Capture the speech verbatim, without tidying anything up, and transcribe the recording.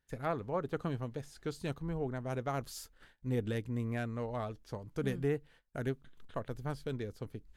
ser allvarligt. Jag kommer från västkusten. Jag kommer ihåg när vi hade varvsnedläggningen och allt sånt. Och det, mm. det, ja, det är klart att det fanns en del som fick